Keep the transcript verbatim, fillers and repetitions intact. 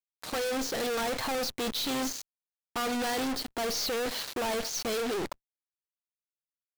plains and lighthouse beaches are manned by surf life saving.